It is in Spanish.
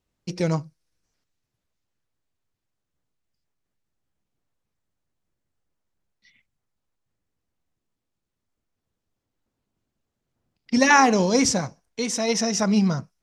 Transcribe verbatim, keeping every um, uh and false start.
¿Viste o no? Claro, esa, esa, esa, esa misma.